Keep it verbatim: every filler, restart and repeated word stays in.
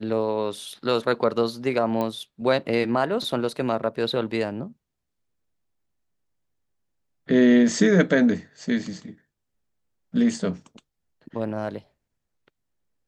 Los, los recuerdos, digamos, bue- eh, malos son los que más rápido se olvidan, ¿no? Eh, sí, depende. Sí, sí, sí. Listo. Bueno, dale.